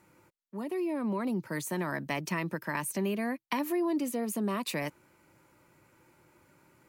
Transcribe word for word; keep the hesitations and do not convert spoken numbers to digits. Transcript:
Whether you're a morning person or a bedtime procrastinator, everyone deserves a mattress